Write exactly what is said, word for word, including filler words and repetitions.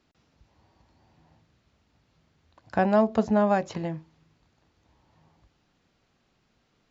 канал познаватели